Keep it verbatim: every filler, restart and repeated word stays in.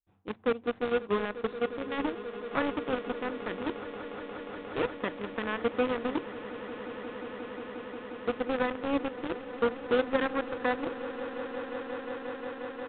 इस तरीके से ये गोला कुछ देना है और इसी तरीके से हम सभी एक सर्कल बना लेते हैं। अभी इसे भी बन गए। देखिए तो तेल गर्म हो चुका है।